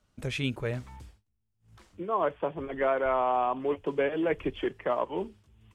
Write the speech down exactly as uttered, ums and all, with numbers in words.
cinque? No, è stata una gara molto bella che cercavo,